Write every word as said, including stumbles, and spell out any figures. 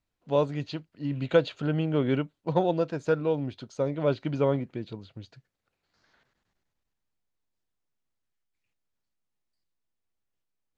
vazgeçip birkaç flamingo görüp ona teselli olmuştuk. Sanki başka bir zaman gitmeye çalışmıştık.